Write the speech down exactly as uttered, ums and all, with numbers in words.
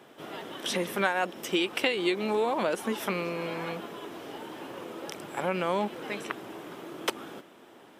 Wahrscheinlich von einer Theke irgendwo, weiß nicht, von... I don't know.